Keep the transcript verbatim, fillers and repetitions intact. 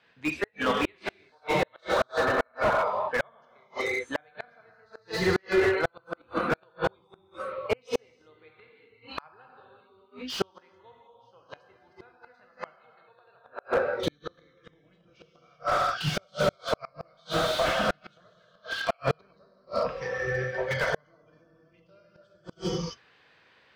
dice lo bien que pone para hacer el trabajo. Pero eh, la venganza a veces se sirve de plato frío, de plato muy fuerte. Este es lo Lopetegui hablando hoy sobre cómo son las circunstancias en los partidos de Copa de la Federación. Sí, yo creo que es muy bonito eso para quizás para algunas personas, para otros no, porque, porque cada uno es muy bonita y